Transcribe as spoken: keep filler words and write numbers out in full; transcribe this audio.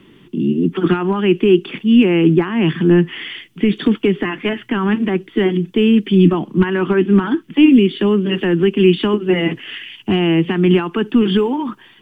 il faudra avoir été écrit euh, hier, là. Tu sais, je trouve que ça reste quand même d'actualité. Puis bon, malheureusement, tu sais, les choses, ça veut dire que les choses euh, euh, s'améliorent pas toujours.